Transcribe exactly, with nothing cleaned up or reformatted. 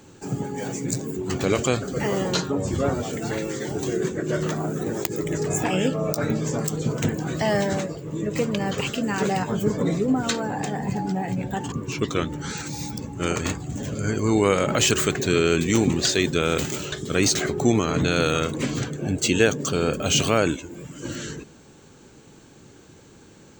انطلقة. آه. صحيح. آه. لو كان تحكي لنا على حضوركم اليوم وأهم النقاط. شكرا. آه. هو أشرفت اليوم السيدة رئيس الحكومة على انطلاق أشغال